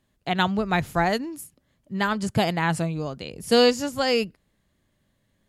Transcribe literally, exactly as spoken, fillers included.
and I'm with my friends, now I'm just cutting ass on you all day. So it's just like,